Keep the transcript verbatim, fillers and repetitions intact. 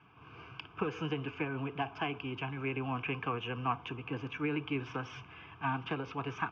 persons interfering with that tide gauge, and we really want to encourage them not to, because it really gives us, um, tell us what is happening.